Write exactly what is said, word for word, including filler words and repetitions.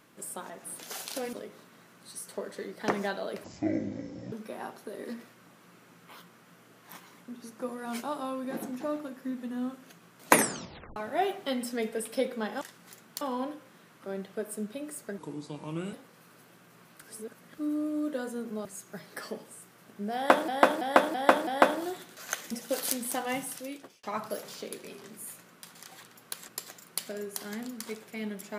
the sides. So like, it's just torture. You kind of gotta like a gap there. And just go around. Uh oh, we got some chocolate creeping out. All right, and to make this cake my own, I'm going to put some pink sprinkles on it. Who doesn't love sprinkles? And then, then, then, then to put some semi-sweet chocolate shavings. Because I'm a big fan of chocolate.